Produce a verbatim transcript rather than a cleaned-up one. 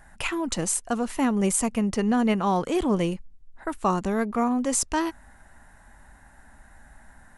countess of a family second to none in all Italy, her father a grand espat.